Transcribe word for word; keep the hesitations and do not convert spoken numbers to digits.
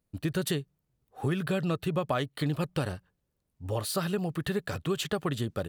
ଚିନ୍ତିତ ଯେ wheel guard ନଥିବା ବାଇକ୍ କିଣିବା ଦ୍ୱାରା ବର୍ଷା ହେଲେ ମୋ ପିଠିରେ କାଦୁଅ ଛିଟା ପଡ଼ିଯାଇପାରେ।